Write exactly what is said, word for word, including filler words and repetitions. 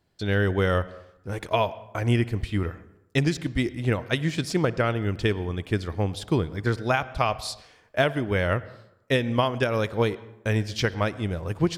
scenario where they're like, oh, I need a computer. And this could be, you know, you should see my dining room table when the kids are homeschooling. Like there's laptops everywhere and mom and dad are like, oh, wait, I need to check my email. Like which